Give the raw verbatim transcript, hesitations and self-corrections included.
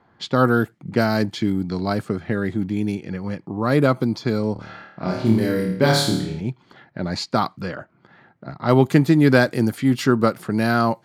starter guide to the life of Harry Houdini, and it went right up until uh, he married Bess Houdini, and I stopped there. Uh, I will continue that in the future, but for now,